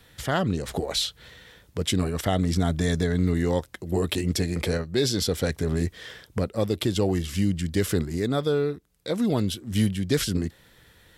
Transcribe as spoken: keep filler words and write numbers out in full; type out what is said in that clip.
family, of course. But, you know, your family's not there. They're in New York working, taking care of business effectively. But other kids always viewed you differently. And other, everyone's viewed you differently.